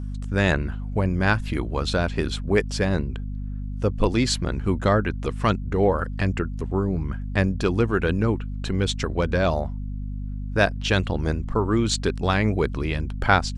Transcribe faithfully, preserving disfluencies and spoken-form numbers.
Then, when Matthew was at his wit's end, the policeman who guarded the front door entered the room and delivered a note to Mister Waddell. That gentleman perused it languidly and passed